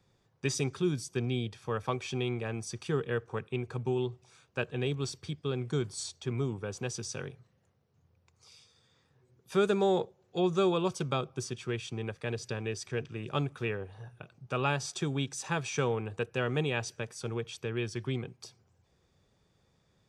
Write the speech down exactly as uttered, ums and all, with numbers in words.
This includes the need for a functioning and secure airport in Kabul that enables people and goods to move as necessary. Furthermore, although a lot about the situation in Afghanistan is currently unclear, the last two weeks have shown that there are many aspects on which there is agreement.